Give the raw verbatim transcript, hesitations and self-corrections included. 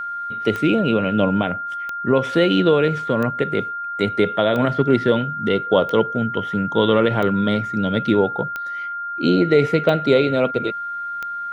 te siguen y bueno, es normal. Los seguidores son los que te, te, te pagan una suscripción de cuatro punto cinco dólares al mes, si no me equivoco. Y de esa cantidad de dinero que te